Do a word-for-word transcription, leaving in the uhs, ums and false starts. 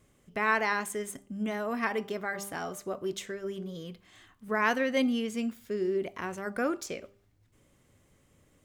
badasses know how to give ourselves what we truly need rather than using food as our go-to.